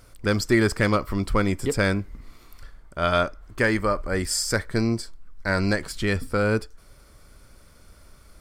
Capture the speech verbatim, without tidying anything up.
Them Steelers came up from twenty to yep. ten, uh, gave up a second and next year third.